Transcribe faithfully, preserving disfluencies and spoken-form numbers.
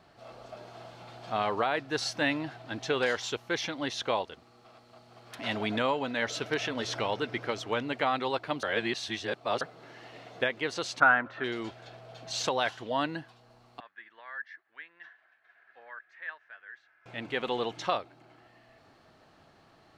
Uh, ride this thing until they are sufficiently scalded. And we know when they're sufficiently scalded because when the gondola comes, that gives us time to select one of the large wing or tail feathers and give it a little tug.